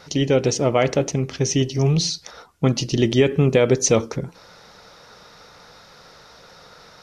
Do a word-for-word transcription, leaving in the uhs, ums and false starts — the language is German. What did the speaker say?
Mitglieder des erweiterten Präsidiums und die Delegierten der Bezirke.